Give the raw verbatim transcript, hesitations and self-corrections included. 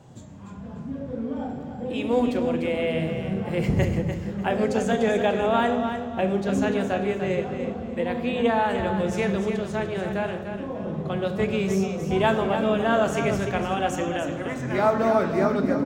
Y mucho, porque hay muchos años de carnaval, hay muchos años también de, de la gira, de los conciertos, muchos años de estar con los tequis girando para todos lados, así que eso es carnaval asegurado. El diablo, el diablo te